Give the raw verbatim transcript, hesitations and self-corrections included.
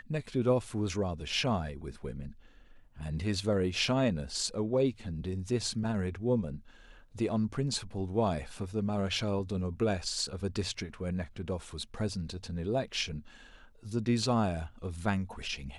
Nekhludoff was rather shy with women, and his very shyness awakened in this married woman, the unprincipled wife of the Maréchal de Noblesse of a district where Nekhludoff was present at an election, the desire of vanquishing him.